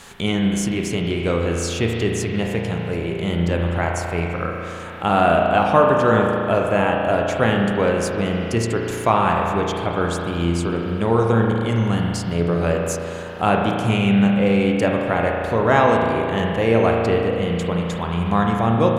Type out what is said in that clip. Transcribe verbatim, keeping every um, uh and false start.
in the city of San Diego has shifted significantly in Democrats' favor. Uh, a harbinger of, of that uh, trend was when District five, which covers the sort of northern inland neighborhoods, uh, became a Democratic plurality, and they elected in twenty twenty Marnie Von Wilpens.